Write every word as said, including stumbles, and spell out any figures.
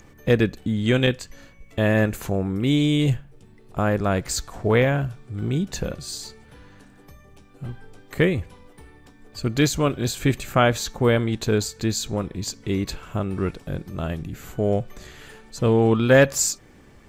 edit unit. And for me, I like square meters. Okay. So this one is fifty-five square meters. This one is eight hundred ninety-four. So let's